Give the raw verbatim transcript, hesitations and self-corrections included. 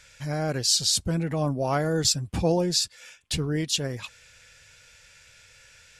pad is suspended on wires and pulleys to reach a